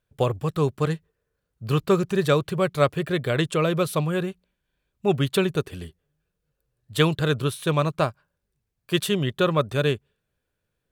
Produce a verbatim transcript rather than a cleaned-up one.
ପର୍ବତ ଉପରେ ଦ୍ରୁତଗତିରେ ଯାଉଥିବା ଟ୍ରାଫିକ୍‌ରେ ଗାଡ଼ି ଚଳାଇବା ସମୟରେ ମୁଁ ବିଚଳିତ ଥିଲି, ଯେଉଁଠାରେ ଦୃଶ୍ୟମାନତା କିଛି ମିଟର ମଧ୍ୟରେ